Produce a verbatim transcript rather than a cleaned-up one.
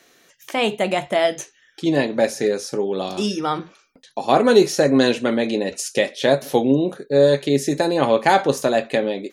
fejtegeted. Kinek beszélsz róla? Így van. A harmadik szegmensben megint egy sketchet fogunk készíteni, ahol Káposztalepke meg